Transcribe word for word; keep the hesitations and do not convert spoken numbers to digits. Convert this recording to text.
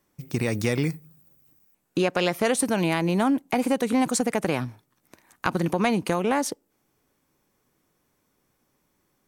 Κυρία Αγγέλη. Η απελευθέρωση των Ιαννίνων έρχεται το χίλια εννιακόσια δεκατρία. Από την επομένη κιόλας